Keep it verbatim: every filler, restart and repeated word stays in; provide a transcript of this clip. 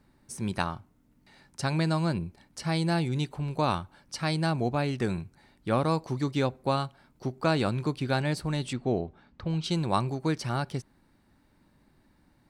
있습니다. 장매넝은 차이나 유니콤과 차이나 모바일 등 여러 국유기업과 국가 연구기관을 손에 쥐고 통신 왕국을 장악했습니다.